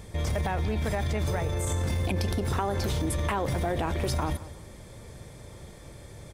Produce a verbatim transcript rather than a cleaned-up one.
about reproductive rights and to keep politicians out of our doctor's office.